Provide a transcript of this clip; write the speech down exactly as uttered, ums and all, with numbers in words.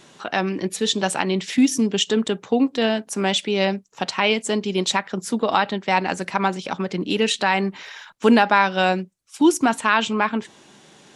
ähm, inzwischen, dass an den Füßen bestimmte Punkte zum Beispiel verteilt sind, die den Chakren zugeordnet werden. Also kann man sich auch mit den Edelsteinen wunderbare Fußmassagen machen.